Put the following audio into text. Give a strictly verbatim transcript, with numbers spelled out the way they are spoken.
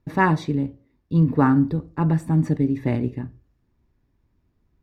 facile, in quanto abbastanza periferica.